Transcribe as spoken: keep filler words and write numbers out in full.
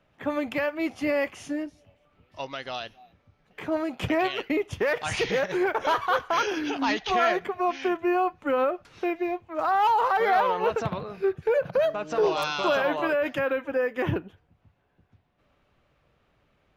Come and get me, Jackson. Oh my god. Come and get me, Jackson. I can't. I can't. Oh, come on, pick me up, bro. Pick me up, bro. Oh, hi, Wait, on, let's have a look. Let's have a look. Wait, open it again, open it again.